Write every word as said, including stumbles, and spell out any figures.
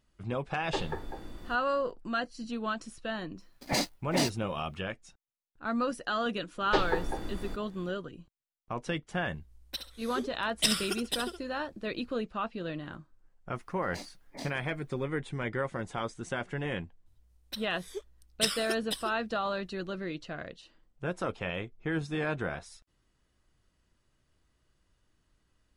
No passion. How much did you want to spend? Money is no object. Our most elegant flowers is the golden lily. I'll take ten. Do you want to add some baby's breath to that? They're equally popular now. Of course. Can I have it delivered to my girlfriend's house this afternoon? Yes, but there is a five dollar delivery charge. That's okay. Here's the address.